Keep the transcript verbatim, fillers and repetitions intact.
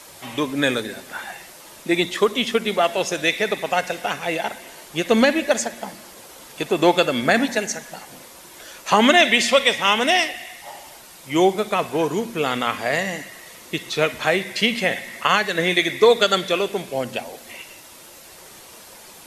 डूबने लग जाता है। लेकिन छोटी छोटी बातों से देखें तो पता चलता है हाँ यार ये तो मैं भी कर सकता हूँ, ये तो दो कदम मैं भी चल सकता हूँ। हमने विश्व के सामने योग का वो रूप लाना है कि चल भाई ठीक है आज नहीं लेकिन दो कदम चलो तुम पहुंच जाओगे।